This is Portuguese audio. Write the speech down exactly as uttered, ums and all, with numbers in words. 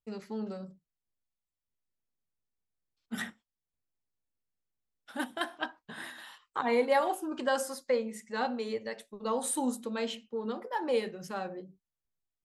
no fundo. Ah, ele é um filme que dá suspense, que dá medo, dá, tipo, dá um susto, mas, tipo, não que dá medo, sabe?